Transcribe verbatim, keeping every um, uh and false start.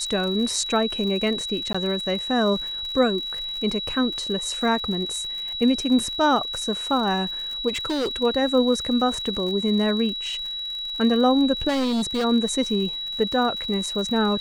Stones, striking against each other as they fell, broke into countless fragments, emitting sparks of fire which caught whatever was combustible within their reach, and along the plains beyond the city the darkness was now